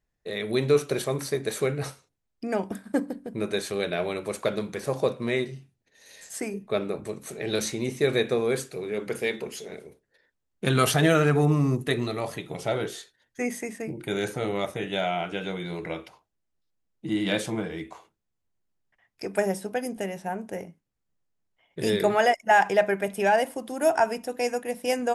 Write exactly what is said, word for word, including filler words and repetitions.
Eh, Windows trescientos once, ¿te suena? No, No te suena. Bueno, pues cuando empezó Hotmail, sí, cuando pues, en los inicios de todo esto, yo empecé pues eh, en los años del boom tecnológico, ¿sabes? sí, sí, sí. Que de eso hace ya, ya ha llovido un rato. Y a eso me dedico. Que pues es súper interesante. ¿Y cómo Eh, le- la, y la perspectiva de futuro, has visto que ha ido creciendo